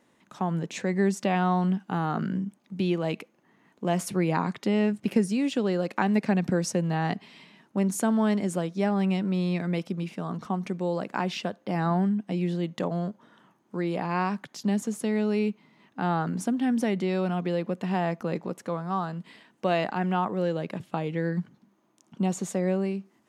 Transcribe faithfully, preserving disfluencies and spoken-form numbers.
calm the triggers down, um, be like less reactive. Because usually like I'm the kind of person that when someone is like yelling at me or making me feel uncomfortable, like I shut down. I usually don't react necessarily. Um, sometimes I do, and I'll be like, what the heck? Like, what's going on? But I'm not really like a fighter necessarily.